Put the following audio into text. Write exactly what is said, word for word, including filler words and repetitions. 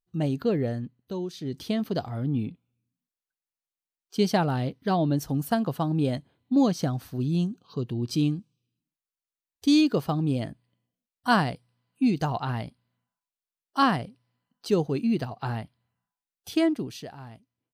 每个人都是天父的儿女。接下来，让我们从三个方面默想福音和读经。第一个方面，爱遇到爱，爱就会遇到爱。天主是爱，